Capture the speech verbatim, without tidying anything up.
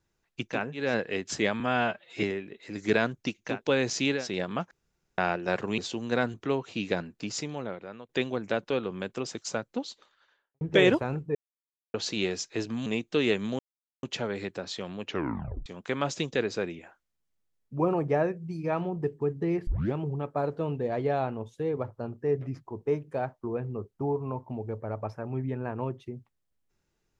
Y tú, mira, eh, se llama el, el Gran Tikal. Tú puedes ir, se llama a la ruina. Es un gran templo gigantísimo. La verdad no tengo el dato de los metros exactos. Pero, pero sí, es, es muy bonito y hay muy, mucha vegetación, mucha vegetación. ¿Qué más te interesaría? Bueno, ya digamos, después de eso, digamos, una parte donde haya, no sé, bastantes discotecas, clubes nocturnos, como que para pasar muy bien la noche.